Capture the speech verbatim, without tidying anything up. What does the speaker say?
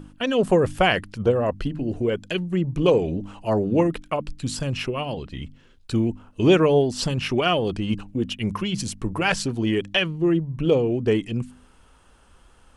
I know for a fact there are people who at every blow are worked up to sensuality, to literal sensuality which increases progressively at every blow they inflict.